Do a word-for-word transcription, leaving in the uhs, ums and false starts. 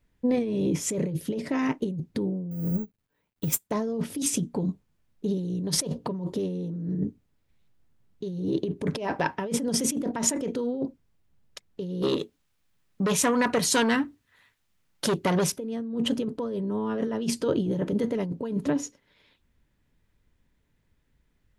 eh, se refleja en tu estado físico. Y no sé, como que, mm, y- y porque a, a veces no sé si te pasa que tú eh, ves a una persona que tal vez tenías mucho tiempo de no haberla visto y de repente te la encuentras